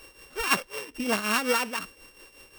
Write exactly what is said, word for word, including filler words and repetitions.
ที่ร้านร้านนะ